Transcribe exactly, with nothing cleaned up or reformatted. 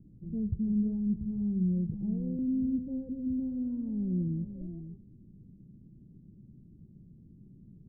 First number I'm calling is N thirty-nine.